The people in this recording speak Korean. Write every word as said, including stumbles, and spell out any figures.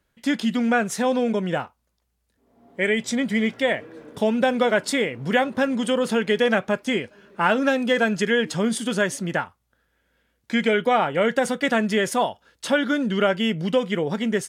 리프트 기둥만 세워놓은 겁니다. 엘에이치는 뒤늦게 검단과 같이 무량판 구조로 설계된 아파트 구십일 개 단지를 전수조사했습니다. 그 결과 열다섯 개 단지에서 철근 누락이 무더기로 확인됐습니다.